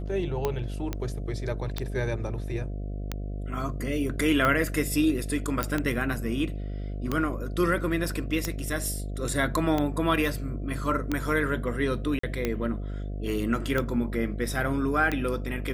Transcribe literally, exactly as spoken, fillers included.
y luego en el sur pues te puedes ir a cualquier ciudad de Andalucía. Ok, ok, la verdad es que sí, estoy con bastante ganas de ir. Y bueno, ¿tú recomiendas que empiece quizás, o sea, cómo, cómo harías mejor, mejor el recorrido tú? Ya que, bueno, eh, no quiero como que empezar a un lugar y luego tener que